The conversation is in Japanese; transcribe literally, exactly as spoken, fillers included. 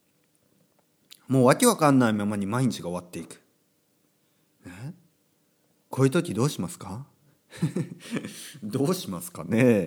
もうわけわかんないままに毎日が終わっていく。えこういう時どうしますかどうしますかね。